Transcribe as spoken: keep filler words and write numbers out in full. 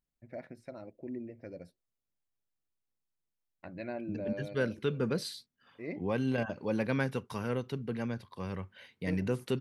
في اخر السنه على كل اللي انت درسته. عندنا ال ده بالنسبة للطب بس؟ ايه. ولا ولا جامعة القاهرة؟ طب جامعة القاهرة يعني ده طب. الطب